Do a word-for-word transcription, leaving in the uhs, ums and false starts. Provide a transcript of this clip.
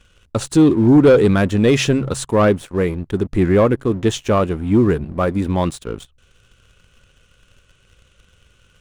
A still ruder imagination ascribes rain to the periodical discharge of urine by these monsters.